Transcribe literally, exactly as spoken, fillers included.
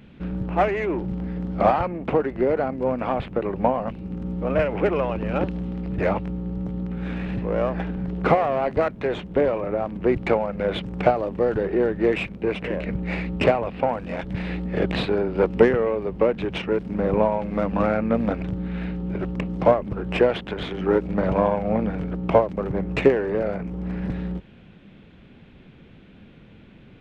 How are you? I'm pretty good. I'm going to the hospital tomorrow. Gonna let them whittle on you, huh? Yeah. Well, Carl, I got this bill that I'm vetoing, this Palo Verde Irrigation District yeah. in California. It's uh, the Bureau of the Budget's written me a long memorandum, and the Department of Justice has written me a long one, and the Department of Interior, and